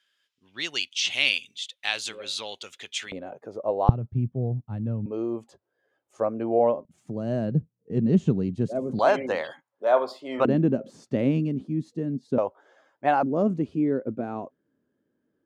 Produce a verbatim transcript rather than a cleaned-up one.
really changed as a result of Katrina. Because a lot of people I know moved from New Orleans, fled initially, just fled huge. there. That was huge. But ended up staying in Houston. So, man, I'd love to hear about